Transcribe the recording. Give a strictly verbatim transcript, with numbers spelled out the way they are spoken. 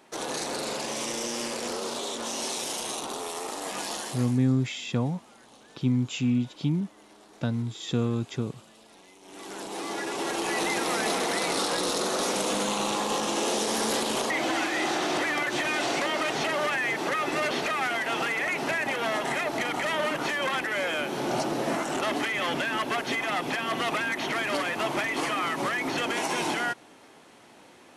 Romeo Shaw, Kim Chee Kin, Tan Ser Cher.